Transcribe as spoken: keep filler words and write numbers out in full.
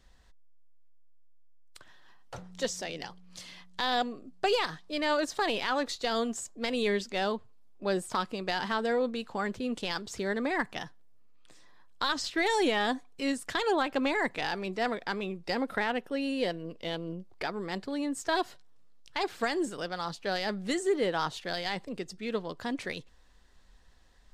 Just so you know. Um, but yeah, you know, it's funny. Alex Jones, many years ago, was talking about how there will be quarantine camps here in America. Australia is kind of like America. I mean, Demo- I mean, democratically and, and governmentally and stuff. I have friends that live in Australia. I've visited Australia. I think it's a beautiful country.